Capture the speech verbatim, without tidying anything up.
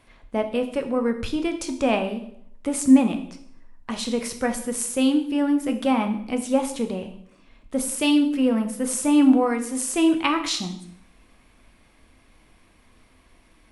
that if it were repeated today, this minute, I should express the same feelings again as yesterday, the same feelings, the same words, the same actions.